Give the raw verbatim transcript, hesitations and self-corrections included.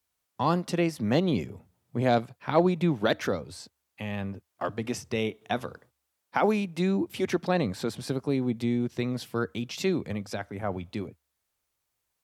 On today's menu, we have how we do retros and our biggest day ever. How we do future planning. So specifically, we do things for H two and exactly how we do it.